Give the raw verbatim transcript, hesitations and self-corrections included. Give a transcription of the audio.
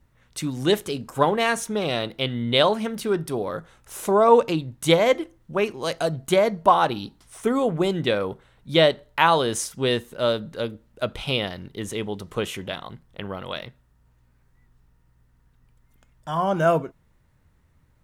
to lift a grown-ass man and nail him to a door, throw a dead, wait, like a dead body through a window, yet Alice with a, a, a pan is able to push her down and run away. Oh, no, but